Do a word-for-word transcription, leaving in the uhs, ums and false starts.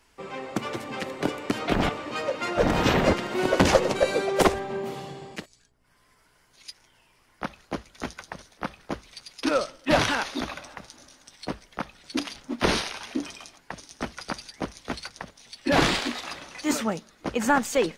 This way. It's not safe.